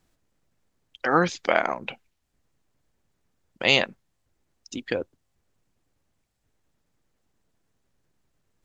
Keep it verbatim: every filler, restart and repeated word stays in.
Earthbound. Man, deep cut.